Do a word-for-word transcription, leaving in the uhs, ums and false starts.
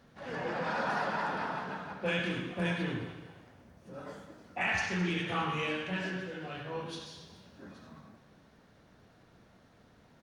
Thank you, thank you for asking me to come here. Thank you for my hosts.